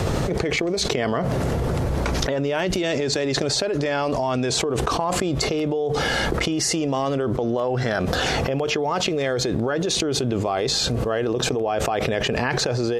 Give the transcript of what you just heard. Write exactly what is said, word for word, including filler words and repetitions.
A picture with his camera. And the idea is that he's going to set it down on this sort of coffee table P C monitor below him. And what you're watching there is it registers a device, right? It looks for the Wi-Fi connection, accesses it,